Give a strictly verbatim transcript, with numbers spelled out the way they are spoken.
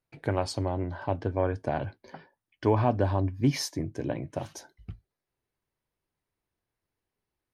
veckorna som han hade varit där, då hade han visst inte längtat.